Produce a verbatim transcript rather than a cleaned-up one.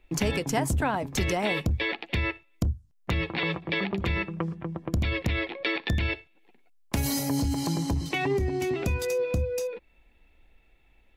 Take a test drive today.